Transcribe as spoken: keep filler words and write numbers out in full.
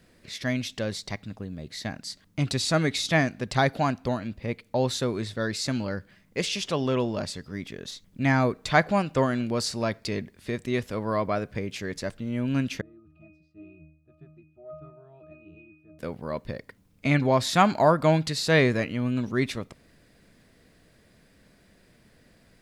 Strange does technically make sense. And to some extent, the Tyquan Thornton pick also is very similar. It's just a little less egregious. Now, Tyquan Thornton was selected fiftieth overall by the Patriots after New England traded with Kansas City, the fifty-fourth overall and the eighty-fifth overall pick. And while some are going to say that New England reached with